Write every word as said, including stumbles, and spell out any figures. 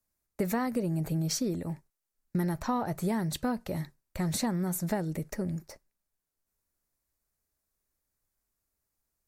Det väger ingenting i kilo, men att ha ett hjärnspöke kan kännas väldigt tungt.